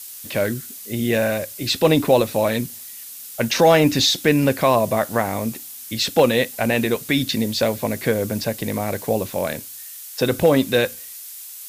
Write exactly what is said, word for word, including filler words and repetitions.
he uh, he spun in qualifying, and trying to spin the car back round, he spun it and ended up beaching himself on a curb and taking him out of qualifying, to the point that